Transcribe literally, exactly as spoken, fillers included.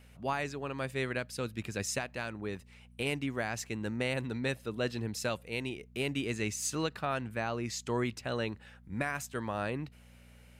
Why is it one of my favorite episodes? Because I sat down with Andy Raskin, the man, the myth, the legend himself. Andy, Andy is a Silicon Valley storytelling mastermind.